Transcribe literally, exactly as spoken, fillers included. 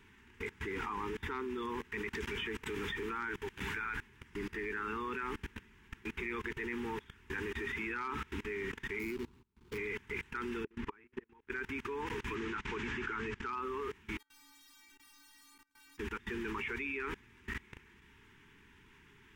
este, avanzando en este proyecto nacional, popular, integradora, y creo que tenemos la necesidad de seguir eh, estando en un país democrático con unas políticas de Estado y representación de mayorías.